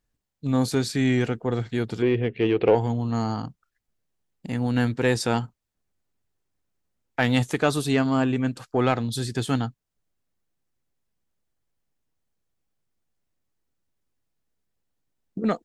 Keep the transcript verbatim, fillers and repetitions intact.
No sé si recuerdas que yo te dije que yo trabajo en una, en una empresa. En este caso se llama Alimentos Polar, no sé si te suena. Bueno,